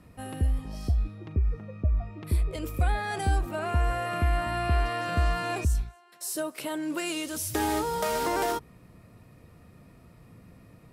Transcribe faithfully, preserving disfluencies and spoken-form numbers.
in front of us. So can we just stop?